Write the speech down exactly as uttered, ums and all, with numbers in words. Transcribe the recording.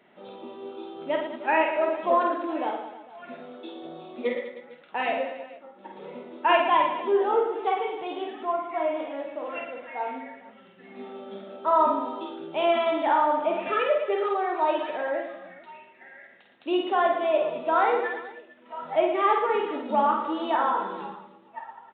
Yep. Alright, let's go on the food up. Alright. Alright guys, Pluto's the second biggest dwarf planet in our solar system. Um, and um, it's kind of similar like Earth. Because it does, it has like rocky, um,